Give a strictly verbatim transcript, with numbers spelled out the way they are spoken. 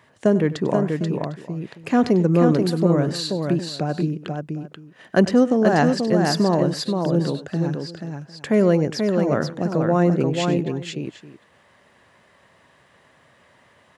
thunder to thunder our feet, to our feet, counting the moments for us, beat by beat by beat, until the last and smallest dwindled past, trailing its color like a winding sheet.